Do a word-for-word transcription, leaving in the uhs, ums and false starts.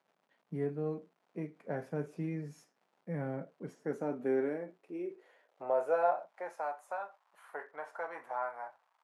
ये लोग एक ऐसा चीज़ अ, इसके साथ दे रहे हैं कि मज़ा के साथ-साथ फ़िटनेस का भी ध्यान है।